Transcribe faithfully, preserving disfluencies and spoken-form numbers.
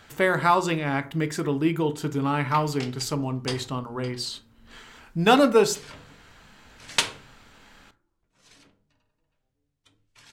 Fair Housing Act makes it illegal to deny housing to someone based on race. None of this...